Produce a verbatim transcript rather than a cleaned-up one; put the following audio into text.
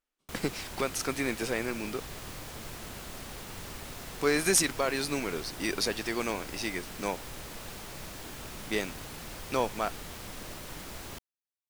¿Cuántos continentes hay en el mundo? Puedes decir varios números. Y, o sea, yo te digo no y sigues. No. Bien. No, ma.